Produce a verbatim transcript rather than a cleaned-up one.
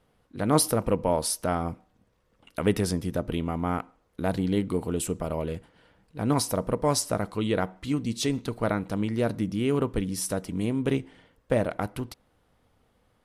La nostra proposta, l'avete sentita prima, ma la rileggo con le sue parole. La nostra proposta raccoglierà più di centoquaranta miliardi di euro per gli Stati membri per a tutti